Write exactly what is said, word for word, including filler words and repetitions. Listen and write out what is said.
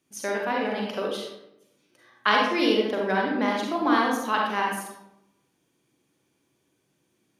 certified running coach. I created the Run Magical Miles podcast.